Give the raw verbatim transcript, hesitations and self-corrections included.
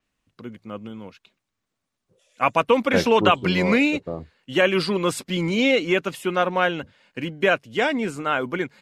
прыгать на одной ножке. А потом пришло, да, блины, это... я лежу на спине, и это все нормально. Ребят, я не знаю, блин,